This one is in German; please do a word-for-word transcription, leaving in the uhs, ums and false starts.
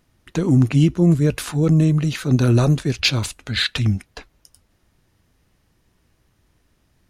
Die Umgebung wird vornehmlich von der Landwirtschaft bestimmt.